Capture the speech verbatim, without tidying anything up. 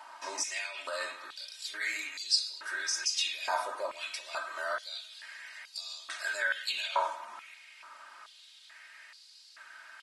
He's now led three musical cruises, two to Africa, one to Latin America. Um, and they're, you know,